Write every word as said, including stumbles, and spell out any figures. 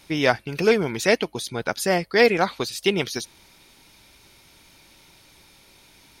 viia ning lõimumise edukust mõõdab see, kui eri rahvusest inimestest